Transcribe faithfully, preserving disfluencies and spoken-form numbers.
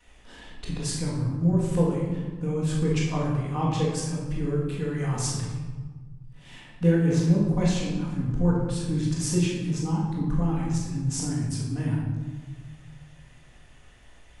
to discover more fully those which are the objects of pure curiosity. There is no question of importance whose decision is not comprised in the science of man.